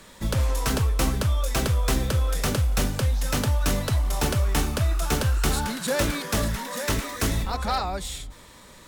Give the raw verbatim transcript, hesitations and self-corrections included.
आकाश